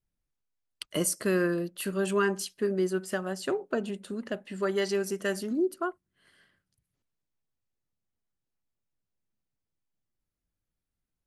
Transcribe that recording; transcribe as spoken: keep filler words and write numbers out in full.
Est-ce que tu rejoins un petit peu mes observations ou pas du tout? Tu as pu voyager aux États-Unis, toi?